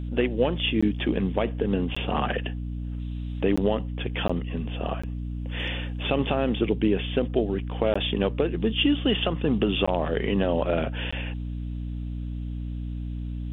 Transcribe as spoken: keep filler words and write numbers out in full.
they want you to invite them inside. They want to come inside. Sometimes it'll be a simple request, you know, but it's usually something bizarre, you know, uh,